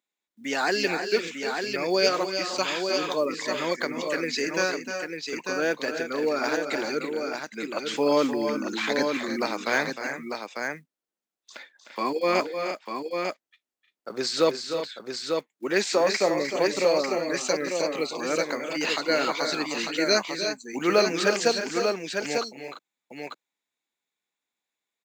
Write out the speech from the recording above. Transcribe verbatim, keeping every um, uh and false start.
بيعلم الطفل ان هو يعرف ايه الصح وايه الغلط، لان هو كان بيتكلم ساعتها في القضيه بتاعت اللي هو هتك العرق للاطفال والحاجات كلها، فاهم كلها فاهم فهو فهو بالظبط بالظبط ولسه اصلا من فتره لسه من فتره صغيره كان في حاجه حصلت زي كده، ولولا المسلسل ولولا المسلسل